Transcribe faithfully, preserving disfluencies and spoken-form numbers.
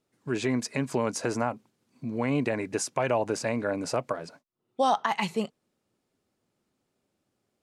regime's influence has not waned any despite all this anger and this uprising. Well, I, I think